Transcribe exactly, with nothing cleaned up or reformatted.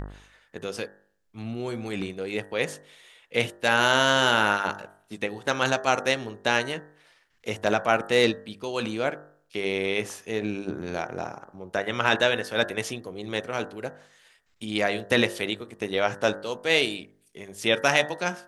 Entonces, muy, muy lindo. Y después está, si te gusta más la parte de montaña, está la parte del Pico Bolívar, que es el- la, la montaña más alta de Venezuela, tiene cinco mil metros de altura y hay un teleférico que te lleva hasta el tope y en ciertas épocas